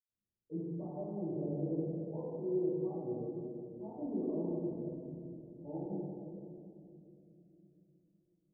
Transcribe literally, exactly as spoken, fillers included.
Inspiring executives, or creative projects, having your own home